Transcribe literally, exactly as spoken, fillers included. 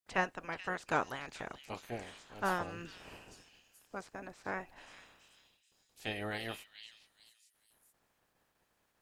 tenth of my first Godland show. Okay, that's um, fine. What was I gonna say? Okay, you're right. You're